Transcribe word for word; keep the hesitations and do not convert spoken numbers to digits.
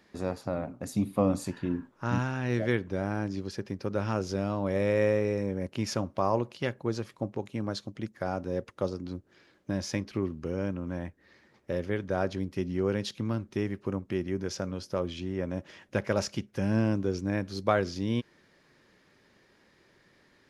essa, essa infância que. Ah, é verdade, você tem toda a razão. É aqui em São Paulo que a coisa ficou um pouquinho mais complicada, é por causa do, né, centro urbano, né? É verdade, o interior a gente que manteve por um período essa nostalgia, né? Daquelas quitandas, né? Dos barzinhos.